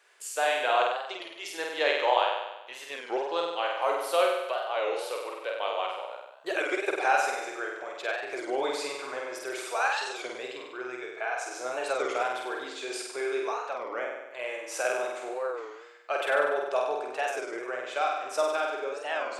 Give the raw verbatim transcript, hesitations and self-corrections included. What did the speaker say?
Saying that, I think if he's an N B A guy, is it in Brooklyn? I hope so, but I also wouldn't bet my life on it. Yeah, I think the passing is a great point, Jack, because what we've seen from him is there's flashes of him making really good passes, and then there's other times where he's just clearly locked on the rim and settling for a terrible double contested mid-range shot, and sometimes it goes down.